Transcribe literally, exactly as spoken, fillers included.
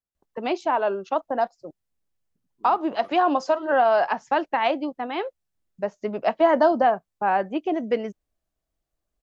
ماشي على الشط نفسه. اه بيبقى فيها مسار آه، اسفلت عادي وتمام، بس بيبقى فيها ده وده، فدي كانت بالنسبه